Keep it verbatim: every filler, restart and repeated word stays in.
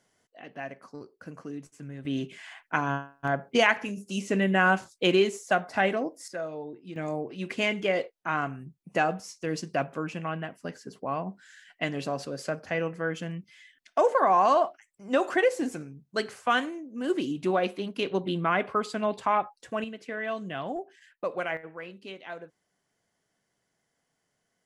that cl- concludes the movie. Uh, the acting's decent enough. It is subtitled, so you know you can get um, dubs. There's a dub version on Netflix as well, and there's also a subtitled version. Overall, no criticism. Like, fun movie. Do I think it will be my personal top twenty material? No, but would I rank it out of